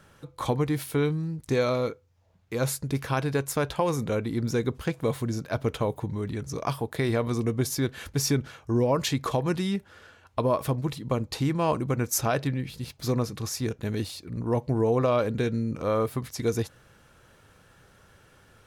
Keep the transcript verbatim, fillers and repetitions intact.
Comedy-Film der ersten Dekade der zweitausender, die eben sehr geprägt war von diesen Apatow-Komödien. So, ach okay, hier haben wir so ein bisschen, bisschen raunchy Comedy, aber vermutlich über ein Thema und über eine Zeit, die mich nicht besonders interessiert, nämlich ein Rock'n'Roller in den äh, fünfziger, sechziger